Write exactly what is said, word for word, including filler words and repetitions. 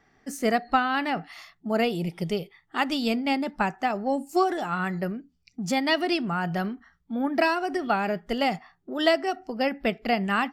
சிறப்பான முறை இருக்குது. அது என்னன்னு பார்த்தா, ஒவ்வொரு ஆண்டும் ஜனவரி மாதம் மூன்றாவது வாரத்தில் உலக புகழ்பெற்ற நாட்